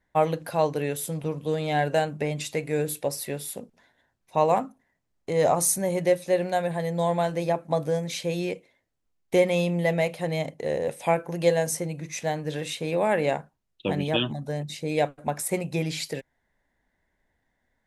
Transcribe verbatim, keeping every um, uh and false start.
Ağırlık kaldırıyorsun, durduğun yerden bench'te göğüs basıyorsun falan. E, aslında hedeflerimden bir hani normalde yapmadığın şeyi deneyimlemek, hani e, farklı gelen seni güçlendirir şeyi var ya, Tabii hani ki. yapmadığın şeyi yapmak seni geliştirir.